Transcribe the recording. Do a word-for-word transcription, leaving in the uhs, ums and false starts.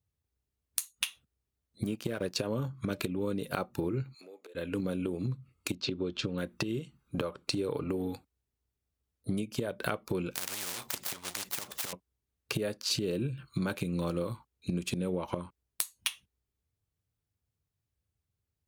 Nyig yat acama ma kilwongo ni apple mubedo alum alum kicibo ocung atir dok tye oluu. Nyig yat apple aryo kicibogi cok cok ki acel ma kingolo nucune woko.